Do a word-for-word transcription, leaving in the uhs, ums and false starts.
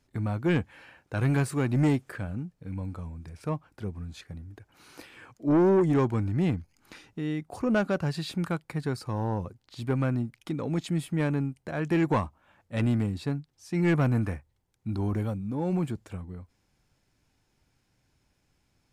음악을 다른 가수가 리메이크한 음원 가운데서 들어보는 시간입니다. 오일오 번님이 이 코로나가 다시 심각해져서 집에만 있기 너무 심심해하는 딸들과 애니메이션 싱을 봤는데 노래가 너무 좋더라고요.